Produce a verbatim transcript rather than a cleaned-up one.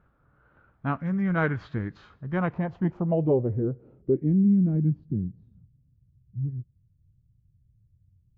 Now, in the United States, again, I can't speak for Moldova here, but in the United States, we